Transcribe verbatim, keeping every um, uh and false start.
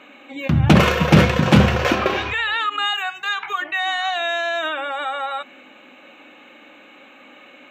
மறந்து போட்ட